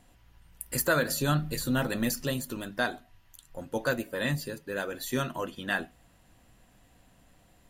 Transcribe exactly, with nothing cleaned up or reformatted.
Esta versión es una remezcla instrumental, con pocas diferencias de la versión original.